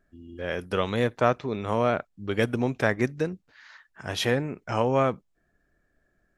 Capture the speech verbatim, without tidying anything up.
الدرامية بتاعته ان هو بجد ممتع جدا، عشان هو